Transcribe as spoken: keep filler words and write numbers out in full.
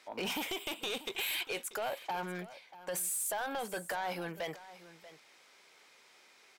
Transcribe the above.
It's got um the son of the guy who invented